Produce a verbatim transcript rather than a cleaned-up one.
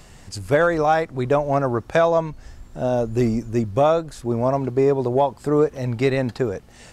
It's very light. We don't want to repel them, uh, the, the bugs. We want them to be able to walk through it and get into it.